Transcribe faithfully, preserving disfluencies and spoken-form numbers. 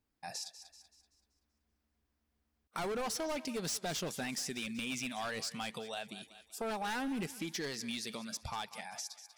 I would also like to give a special thanks to the amazing artist Michael Levy for allowing me to feature his music on this podcast.